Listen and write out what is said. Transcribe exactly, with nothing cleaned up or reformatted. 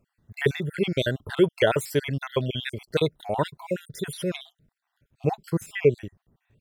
Delivery ମ୍ୟାନ୍ଠାରୁ gas ସିଲିଣ୍ଡରର ମୂଲ୍ୟ ଭିତରେ କ'ଣ କ'ଣ ଅଛି ଶୁଣି ମୁଁ ଖୁସି ହେଲି।